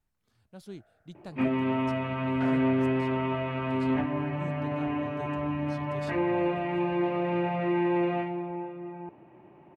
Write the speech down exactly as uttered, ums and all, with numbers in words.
那所以你等个等下才就是因为等到我们对主是在想。